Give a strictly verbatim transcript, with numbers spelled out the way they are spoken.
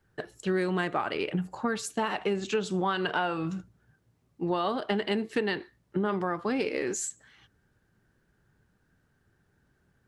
through my body. And of course, that is just one of, well, an infinite number of ways.